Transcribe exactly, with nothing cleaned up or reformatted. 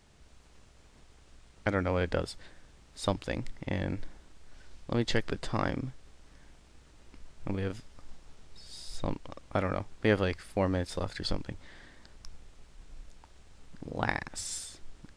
I don't know what it does. Something. And let me check the time. And we have some, I don't know. We have like four minutes left or something. Lass.